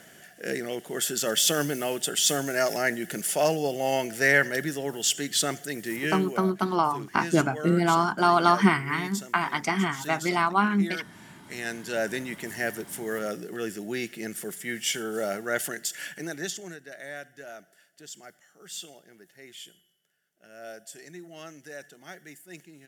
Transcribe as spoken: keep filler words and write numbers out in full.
uh, you know, of course, is our sermon notes, our sermon outline. You can follow along there. Maybe the Lord will speak something to you ต้องต้องต้องลองค่ะเผื่อแบบเออเราเราเราหาอาจจะหาแบบเวลาว่าง And uh, then you can have it for uh, really the week and for future uh, reference. And then I just wanted to add uh, just my personal invitation uh, to anyone that might be thinking